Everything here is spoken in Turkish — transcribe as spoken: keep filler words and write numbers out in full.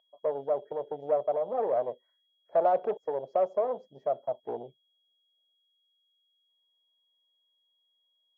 Patlıcan, künefeciler falan var ya hani. Felaket severim. Sen sever misin dışarı tatlı yemeği?